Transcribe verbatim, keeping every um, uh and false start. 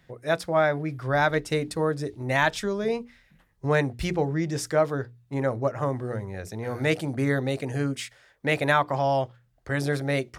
That's why we gravitate towards it naturally when people rediscover, you know, what home brewing is. And, you know, making beer, making hooch, making alcohol. Prisoners make